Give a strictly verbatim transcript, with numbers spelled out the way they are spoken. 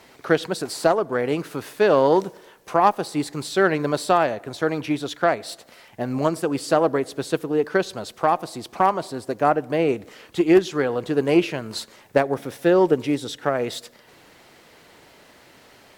Christmas, it's celebrating fulfilled prophecies concerning the Messiah, concerning Jesus Christ, and ones that we celebrate specifically at Christmas, prophecies, promises that God had made to Israel and to the nations that were fulfilled in Jesus Christ.